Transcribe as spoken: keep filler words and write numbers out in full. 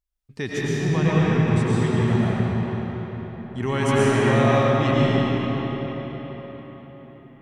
그때 중후반의 모습입니다. 일월 삼일과 미리